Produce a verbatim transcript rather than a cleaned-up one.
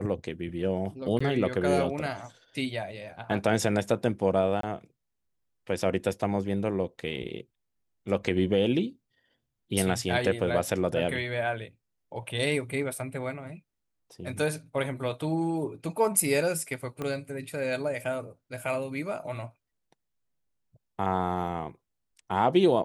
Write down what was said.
lo que vivió Lo que una y lo vivió que cada vivió otra. una. Sí, ya, ya, ajá. Entonces, en esta temporada, pues ahorita estamos viendo lo que, lo que vive Ellie y en la Sí, siguiente, ahí pues va a la, ser lo de la que Abby. vive Ale. Ok, ok, bastante bueno, ¿eh? Sí. Entonces, por ejemplo, ¿tú, tú consideras que fue prudente el hecho de haberla dejado, dejado viva o no? ¿A, a Abby o,